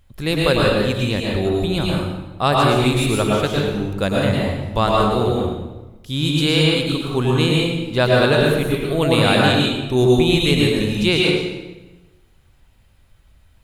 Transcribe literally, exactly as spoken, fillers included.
तलेबल दियां टोपियां अजे भी सुरक्षित कन्नै बंद होन कि जे इक खुलने या गलत फिट होने आह्ली टोपी दे नतीजे